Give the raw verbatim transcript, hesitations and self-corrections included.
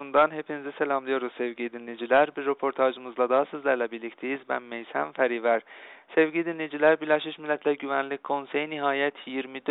Hepinize selamlıyoruz sevgili dinleyiciler. Bir röportajımızla daha sizlerle birlikteyiz. Ben Meysem Feriver. Sevgili dinleyiciler, Birleşmiş Milletler Güvenlik Konseyi nihayet yirmi